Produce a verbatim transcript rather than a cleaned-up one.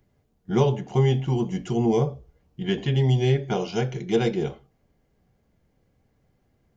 Lors du premier tour du tournoi, il est éliminé par Jack Gallagher.